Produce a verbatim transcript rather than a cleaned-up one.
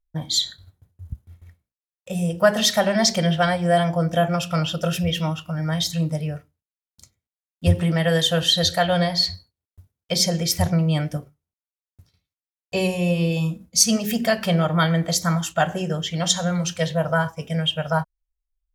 Eso. Eh, cuatro escalones que nos van a ayudar a encontrarnos con nosotros mismos, con el maestro interior. Y el primero de esos escalones es el discernimiento. Eh, significa que normalmente estamos perdidos y no sabemos qué es verdad y qué no es verdad.